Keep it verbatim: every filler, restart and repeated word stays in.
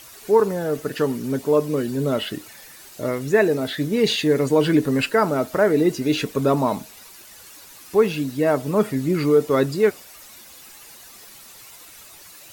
форме, причем накладной, не нашей, взяли наши вещи, разложили по мешкам и отправили эти вещи по домам. Позже я вновь вижу эту одежду.